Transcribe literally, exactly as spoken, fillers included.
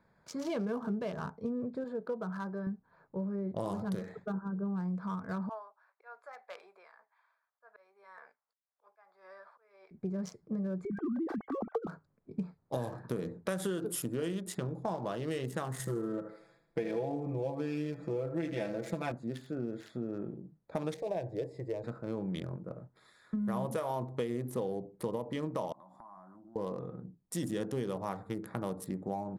其实也没有很北了，因就是哥本哈根，我会、哦、我想去哥本哈根玩一趟，然后要再北一点，再北一点，我感觉会比较那个。哦，对，但是取决于情况吧，因为像是北欧、挪威和瑞典的圣诞集市是他们的圣诞节期间是很有名的，嗯、然后再往北走，走到冰岛的话，如果季节对的话，是可以看到极光。